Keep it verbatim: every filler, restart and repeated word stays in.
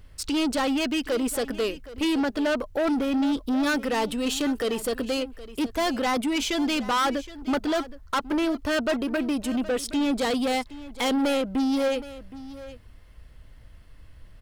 यूनिवर्सिटियें जाइयै बी करी सकदे फ्ही मतलब होंदे नी इ'यां ग्रैजुएशन करी सकदे इत्थै ग्रैजुएशन दे बाद मतलब अपने उत्थै बड्डी बड्डी यूनिवर्सिटियें जाइयै ऐम्म ए बीए